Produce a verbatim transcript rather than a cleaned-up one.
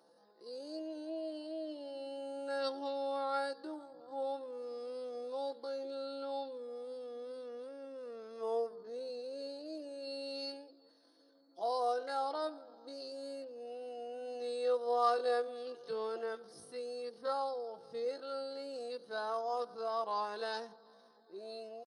إنه عدو مضل مبين قال رب إني ظلمت نفسي فاغفر لي فغفر له